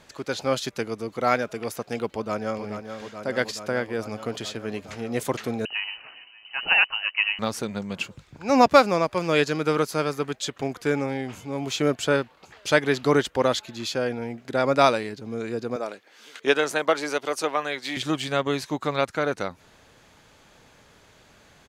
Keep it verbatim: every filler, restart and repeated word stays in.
skuteczności tego dogrania, tego ostatniego podania. podania, podania tak, jak, podania, tak jak jest, no, kończy się wynik nie, niefortunnie. Na następnym meczu? No na pewno, na pewno jedziemy do Wrocławia zdobyć trzy punkty, no i no, musimy prze, przegryźć gorycz porażki dzisiaj, no i gramy dalej, jedziemy, jedziemy dalej. Jeden z najbardziej zapracowanych dziś ludzi na boisku, Konrad Kareta.